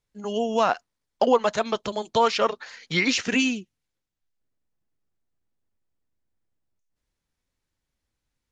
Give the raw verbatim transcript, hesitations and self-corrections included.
انه هو اول ما تم ال تمنتاشر يعيش فري.